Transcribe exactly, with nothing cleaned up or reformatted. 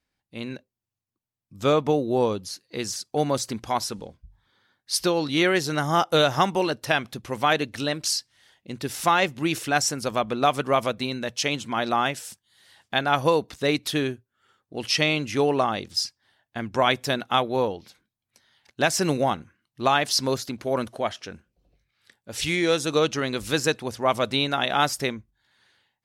in verbal words is almost impossible. Still, here is an, a humble attempt to provide a glimpse into five brief lessons of our beloved Rav Adin that changed my life, and I hope they too will change your lives and brighten our world. Lesson one, life's most important question. A few years ago, during a visit with Rav Adin, I asked him,